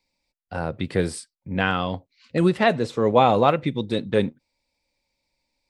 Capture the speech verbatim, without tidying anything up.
uh, because now, and we've had this for a while. A lot of people didn't, didn't